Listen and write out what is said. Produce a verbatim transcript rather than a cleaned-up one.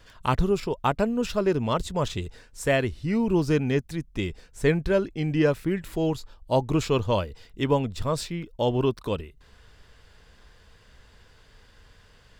আঠারোশো আটান্ন সালের মার্চ মাসে স্যার হিউ রোজের নেতৃত্বে সেন্ট্রাল ইন্ডিয়া ফিল্ড ফোর্স অগ্রসর হয় এবং ঝাঁসি অবরোধ করে।